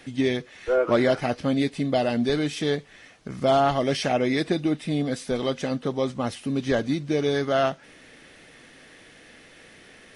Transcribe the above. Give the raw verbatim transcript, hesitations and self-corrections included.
دیگه باید حتما یه تیم برنده بشه و حالا شرایط دو تیم، استقلال چند تا باز مصدوم جدید داره و